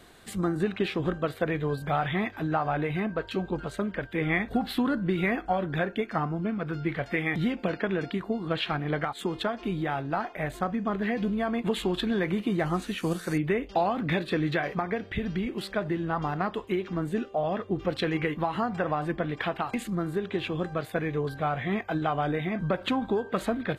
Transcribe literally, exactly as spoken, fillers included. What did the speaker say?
इस मंजिल के शोहर बरसरे रोजगार हैं, अल्लाह वाले हैं, बच्चों को पसंद करते हैं, खूबसूरत भी हैं और घर के कामों में मदद भी करते हैं। ये पढ़कर लड़की को गश आने लगा। सोचा कि या अल्लाह ऐसा भी मर्द है दुनिया में। वो सोचने लगी कि यहाँ से शोहर खरीदे और घर चली जाए, मगर फिर भी उसका दिल ना माना तो एक मंजिल और ऊपर चली गई। वहाँ दरवाजे पर लिखा था, इस मंजिल के शोहर बरसरे रोजगार हैं, अल्लाह वाले हैं, बच्चों को पसंद करते